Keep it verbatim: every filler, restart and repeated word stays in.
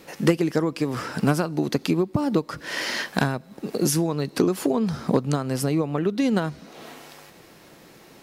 Декілька років назад був такий випадок, дзвонить телефон, одна незнайома людина,